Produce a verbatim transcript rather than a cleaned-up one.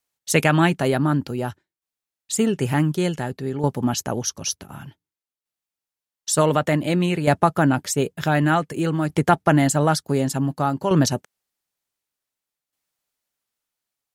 sekä maita ja mantuja, silti hän kieltäytyi luopumasta uskostaan. Solvaten emiriä pakanaksi Rainald ilmoitti tappaneensa laskujensa mukaan kolmesataa